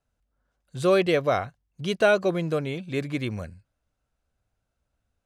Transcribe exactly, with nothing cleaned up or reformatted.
जयदेवआ Geeta ग'बिंदनि लिरगिरिमोन।